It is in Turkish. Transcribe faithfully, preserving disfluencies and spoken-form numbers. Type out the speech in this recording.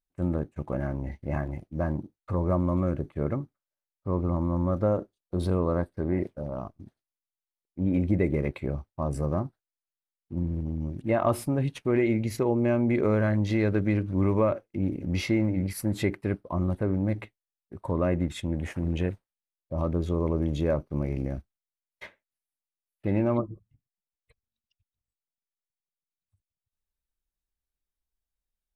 da çok önemli. Yani ben programlama öğretiyorum. Programlamada özel olarak tabii iyi ilgi de gerekiyor fazladan. Ya aslında hiç böyle ilgisi olmayan bir öğrenci ya da bir gruba bir şeyin ilgisini çektirip anlatabilmek kolay değil. Şimdi düşününce daha da zor olabileceği aklıma geliyor. Senin ama